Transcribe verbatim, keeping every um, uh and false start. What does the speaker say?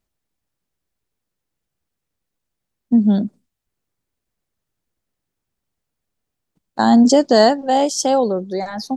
Hı hı. Bence de ve şey olurdu yani